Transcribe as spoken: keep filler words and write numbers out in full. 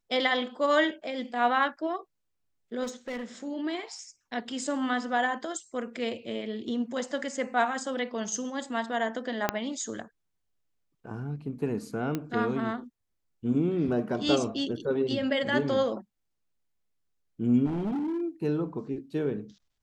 el alcohol, el tabaco, los perfumes aquí son más baratos porque el impuesto que se paga sobre consumo es más barato que en la península. Ah, qué interesante, oye. Ajá. Mm, me ha Y, encantado, y, está y en bien. verdad Dime. todo. Mm, qué loco, qué chévere.